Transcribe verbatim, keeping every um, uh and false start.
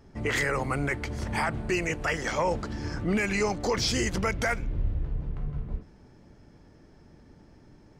يغيروا منك، حابين يطيحوك. من اليوم كل شيء يتبدل.